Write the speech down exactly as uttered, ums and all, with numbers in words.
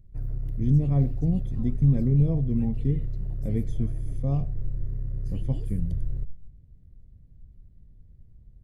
Le général Comte déclina l'honneur de manquer avec ce fa sa fortune.